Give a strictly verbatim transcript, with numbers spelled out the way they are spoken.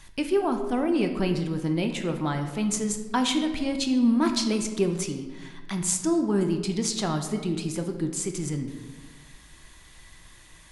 If you are thoroughly acquainted with the nature of my offences, I should appear to you much less guilty, and still worthy to discharge the duties of a good citizen.